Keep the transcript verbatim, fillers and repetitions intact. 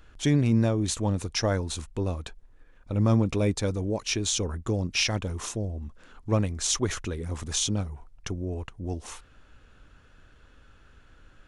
Soon he nosed one of the trails of blood, and a moment later the watchers saw a gaunt shadow form running swiftly over the snow toward Wolf.